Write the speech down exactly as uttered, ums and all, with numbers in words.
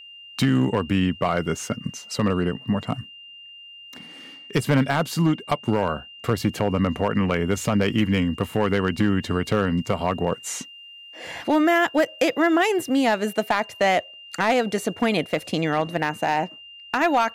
do or be by this sentence. So I'm going to read it one more time. It's been an absolute uproar, Percy told them importantly this Sunday evening before they were due to return to Hogwarts. Well, Matt, what it reminds me of is the fact that I have disappointed fifteen-year-old Vanessa. I walked